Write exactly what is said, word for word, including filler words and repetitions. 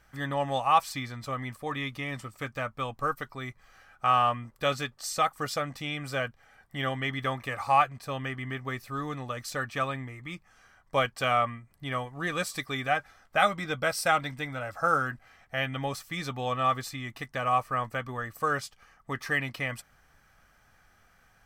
your normal off season. So I mean, forty-eight games would fit that bill perfectly. Um, does it suck for some teams that, you know, maybe don't get hot until maybe midway through and the legs start gelling? Maybe. But, um, you know, realistically, that, that would be the best sounding thing that I've heard and the most feasible. And obviously you kick that off around February first with training camps.